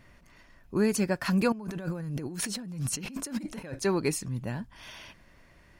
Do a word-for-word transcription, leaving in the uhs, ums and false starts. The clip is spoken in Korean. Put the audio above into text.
왜 제가 강경 모드라고 하는데 웃으셨는지 좀 이따 여쭤보겠습니다.